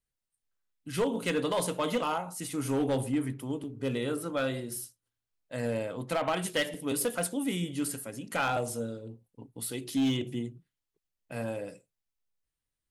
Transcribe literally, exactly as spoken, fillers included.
Jogo, querendo ou não, você pode ir lá, assistir o jogo ao vivo e tudo, beleza, mas é, o trabalho de técnico mesmo você faz com vídeo, você faz em casa, com, com sua equipe.